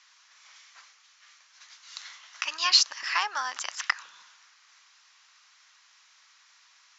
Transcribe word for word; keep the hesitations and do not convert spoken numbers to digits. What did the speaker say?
Конечно, хай, молодецка.